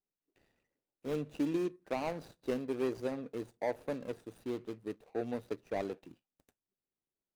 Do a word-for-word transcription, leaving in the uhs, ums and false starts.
In Chile, transgenderism is often associated with homosexuality.